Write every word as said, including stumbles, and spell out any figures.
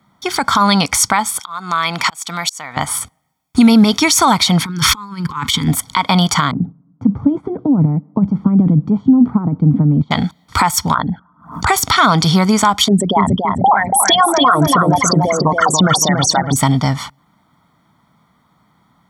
Thank you for calling Express Online Customer Service. You may make your selection from the following options at any time. To place an order or to find out additional product information, press one. Press pound to hear these options again, again, or stay on the line for the next available customer service representative.